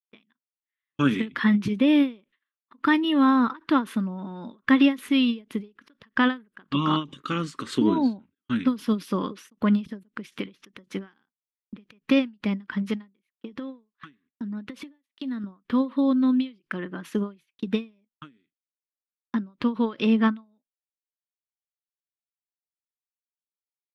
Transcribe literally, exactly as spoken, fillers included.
みたいな、するはい。感じで、他には、あとはその、わかりやすいやつでいくと宝塚とかああ、宝塚そうです。も、はい。そうそうそう、そこに所属してる人たちが出ててみたいな感じなんですけど、はい。あの、私が好きなのは東宝のミュージカルがすごい好きで、はい。あの、東宝映画の